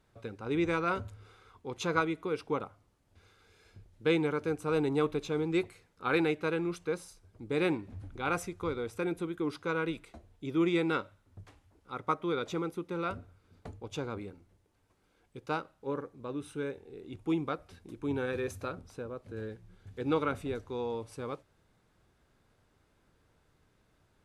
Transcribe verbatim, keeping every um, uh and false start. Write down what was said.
Adibidea da, Otsagabiko eskuara. Behin erratentza den Einaute hemendik, haren aitaren ustez, beren garaziko edo estarentzubiko euskararik iduriena harpatu edo atxeman zutela Otsagabian. Eta hor baduzue ipuin bat, ipuina ere ez da, zea bat, etnografiako zea bat,